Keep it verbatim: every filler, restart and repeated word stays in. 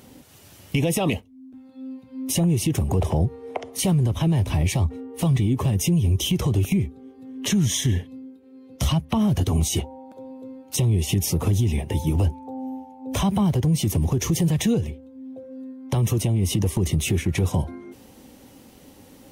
你看下面。江月熙转过头，下面的拍卖台上放着一块晶莹剔透的玉，这是他爸的东西。江月熙此刻一脸的疑问，他爸的东西怎么会出现在这里？当初江月熙的父亲去世之后，